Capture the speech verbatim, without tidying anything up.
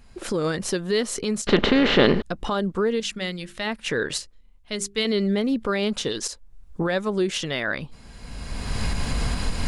influence of this institution upon British manufacturers has been in many branches revolutionary.